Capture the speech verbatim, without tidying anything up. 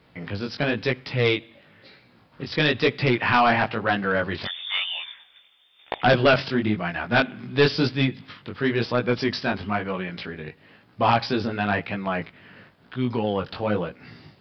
because it's going to dictate it's going to dictate how I have to render everything. I've left three D by now. That this is the the previous slide. That's the extent of my ability in three D. Boxes, and then I can like Google a toilet.